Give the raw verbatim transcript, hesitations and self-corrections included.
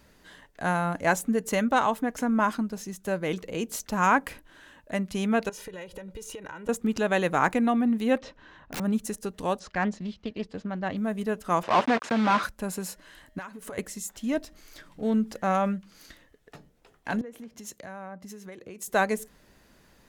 äh, ersten Dezember aufmerksam machen. Das ist der Welt-AIDS-Tag. Ein Thema, das vielleicht ein bisschen anders mittlerweile wahrgenommen wird, aber nichtsdestotrotz ganz wichtig ist, dass man da immer wieder darauf aufmerksam macht, dass es nach wie vor existiert. Und ähm, anlässlich des, äh, dieses Welt-AIDS-Tages